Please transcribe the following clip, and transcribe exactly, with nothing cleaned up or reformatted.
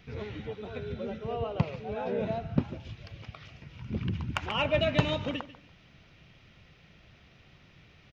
मार बेटा गिनो फुट